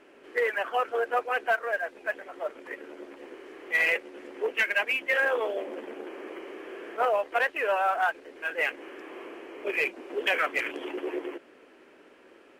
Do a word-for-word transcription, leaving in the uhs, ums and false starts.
Sí, mejor, sobre todo con estas ruedas, un caso mejor, sí. Eh, mucha gravilla o... No, parecido a antes, las de antes. Muy bien, muchas gracias.